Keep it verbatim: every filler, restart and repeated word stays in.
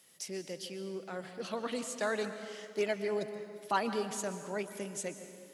to that you are already starting the interview with finding some great things that